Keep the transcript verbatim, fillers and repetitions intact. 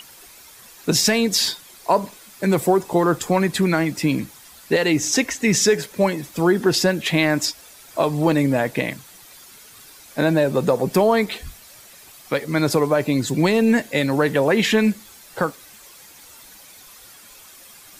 The Saints up in the fourth quarter, twenty-two nineteen. They had a sixty-six point three percent chance of winning that game. And then they had the double doink. Minnesota Vikings win in regulation. Kirk